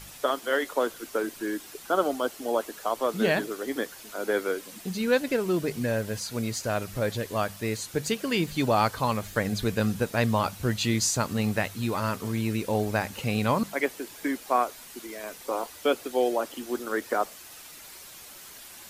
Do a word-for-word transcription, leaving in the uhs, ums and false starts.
So I'm very close with those dudes. It's kind of almost more like a cover than yeah. it is a remix, you know, their version. Do you ever get a little bit nervous when you start a project like this, particularly if you are kind of friends with them, that they might produce something that you aren't really all that keen on? I guess there's two parts to the answer. First of all, like, you wouldn't reach out